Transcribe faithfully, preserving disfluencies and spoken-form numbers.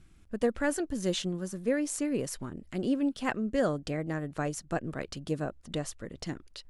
But their present position was a very serious one, and even Cap'n Bill dared not advise Button-Bright to give up the desperate attempt.